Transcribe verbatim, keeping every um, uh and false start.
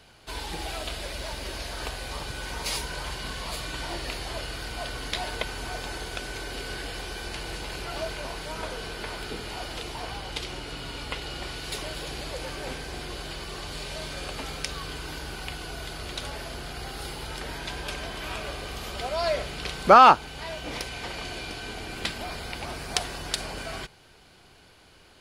Ba.